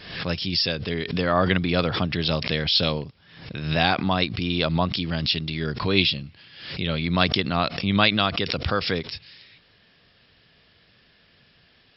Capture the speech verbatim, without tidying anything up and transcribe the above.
like he said, there there are going to be other hunters out there, so that might be a monkey wrench into your equation. You know, you might get not you might not get the perfect